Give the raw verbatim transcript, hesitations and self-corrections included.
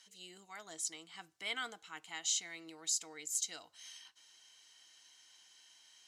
of you who are listening have been on the podcast sharing your stories too.